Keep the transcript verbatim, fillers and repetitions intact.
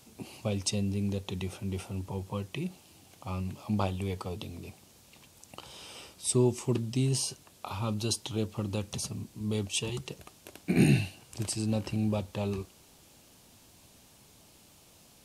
while changing that to different different property and value accordingly. So for this I have just referred that to some website which is nothing but a